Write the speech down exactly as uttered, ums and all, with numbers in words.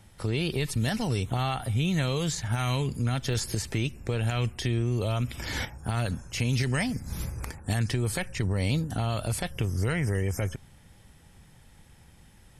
It's mentally. Uh, he knows how not just to speak, but how to um, uh, change your brain and to affect your brain. Uh, effective, very, very effective.